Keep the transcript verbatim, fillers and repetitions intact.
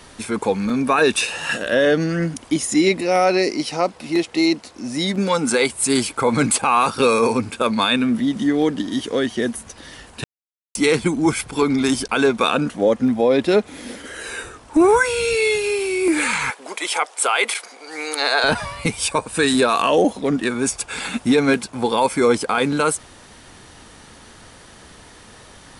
Willkommen im Wald. Ähm, ich sehe gerade, ich habe, hier steht siebenundsechzig Kommentare unter meinem Video, die ich euch jetzt ursprünglich alle beantworten wollte. Hui. Gut, ich habe Zeit. Ich hoffe, ihr auch, und ihr wisst hiermit, worauf ihr euch einlasst.